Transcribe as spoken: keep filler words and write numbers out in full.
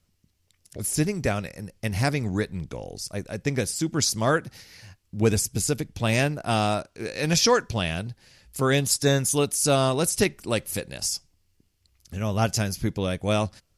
sitting down and, and having written goals. I, I think that's super smart with a specific plan uh, and a short plan. For instance, let's uh, let's take like fitness. You know, a lot of times people are like, well,